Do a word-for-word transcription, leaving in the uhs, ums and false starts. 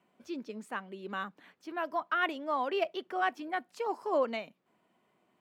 进前送礼嘛，即摆讲阿玲哦，你的一哥啊真正足好呢。